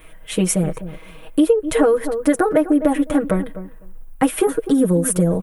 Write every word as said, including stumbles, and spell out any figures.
she said. "Eating toast does not make me better-tempered. I feel evil still."